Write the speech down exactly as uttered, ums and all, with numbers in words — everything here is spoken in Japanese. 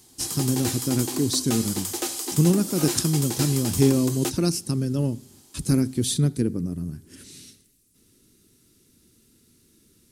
ための働きをしておられる。この中で神の民は平和をもたらすための働きをしなければならない。